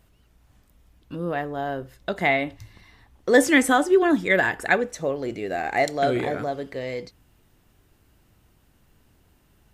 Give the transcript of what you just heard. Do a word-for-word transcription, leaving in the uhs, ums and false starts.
Ooh, I love. Okay. Listeners, tell us if you want to hear that, because I would totally do that. I love, oh, yeah. I love a good...